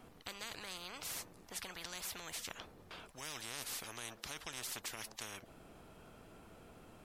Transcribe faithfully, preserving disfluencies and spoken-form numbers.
And that means there's going to be less moisture. Well, yes. I mean, people used to track the